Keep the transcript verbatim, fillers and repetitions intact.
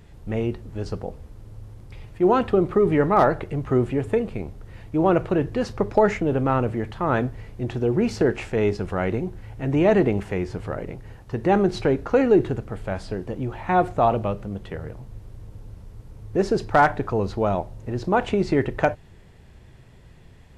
made visible. If you want to improve your mark, improve your thinking. You want to put a disproportionate amount of your time into the research phase of writing and the editing phase of writing to demonstrate clearly to the professor that you have thought about the material. This is practical as well. It is much easier to cut